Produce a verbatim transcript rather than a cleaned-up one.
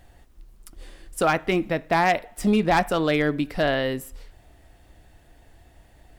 So I think that that, to me, that's a layer, because